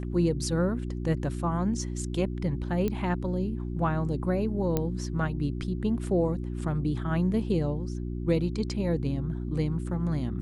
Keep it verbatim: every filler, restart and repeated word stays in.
We observed that the fawns skipped and played happily, while the gray wolves might be peeping forth from behind the hills, ready to tear them limb from limb.